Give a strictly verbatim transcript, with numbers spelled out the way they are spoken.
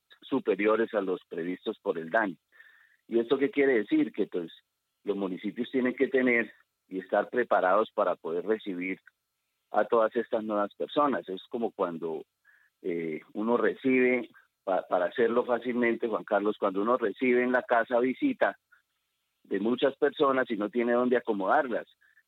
superiores a los previstos por el D A N E. ¿Y esto qué quiere decir? Que pues los municipios tienen que tener y estar preparados para poder recibir a todas estas nuevas personas. Es como cuando eh, uno recibe, pa, para hacerlo fácilmente, Juan Carlos, cuando uno recibe en la casa visita de muchas personas y no tiene dónde acomodarlas.